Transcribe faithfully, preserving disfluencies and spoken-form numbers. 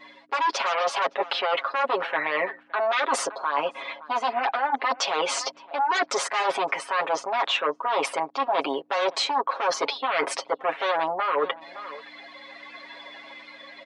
Many towers had procured clothing for her, a modest supply, using her own good taste, and not disguising Cassandra's natural grace and dignity by a too close adherence to the prevailing mode.